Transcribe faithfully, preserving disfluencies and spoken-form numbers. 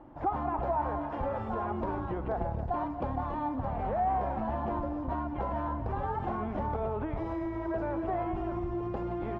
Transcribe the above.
Believe in the things you